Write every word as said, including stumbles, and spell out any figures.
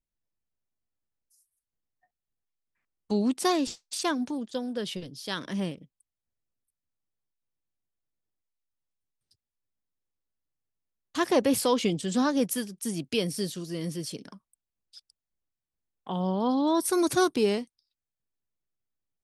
不在相簿中的选项，嘿，它可以被搜寻出，说它可以自自己辨识出这件事情哦。哦，这么特别。